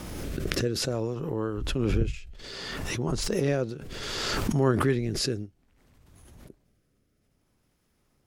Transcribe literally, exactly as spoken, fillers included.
potato salad or tuna fish. He wants to add more ingredients in.